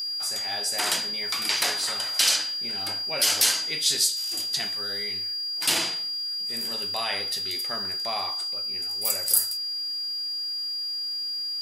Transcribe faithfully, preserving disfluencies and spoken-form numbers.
It has that in the near future, so, you know, whatever. It's just temporary, and didn't really buy it to be a permanent box, but, you know, whatever.